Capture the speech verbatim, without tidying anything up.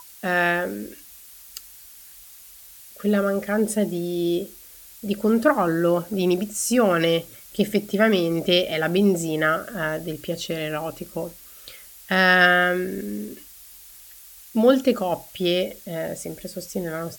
ehm, quella mancanza di, di controllo, di inibizione, che effettivamente è la benzina eh, del piacere erotico. Ehm, molte coppie, eh, sempre sostiene la,